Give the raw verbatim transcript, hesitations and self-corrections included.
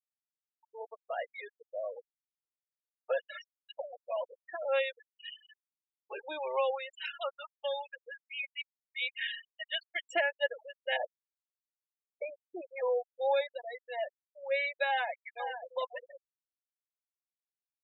over five years ago. But all the time, when we were always on the phone, it was easy for me to just pretend that it was that eighteen-year-old boy that I met way back, you know, loving him.